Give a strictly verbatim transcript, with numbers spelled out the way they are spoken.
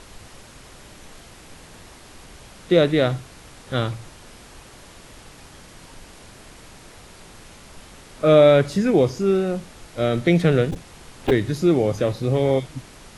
对啊，对啊，嗯。呃，其实我是呃槟城人，对，就是我小时候。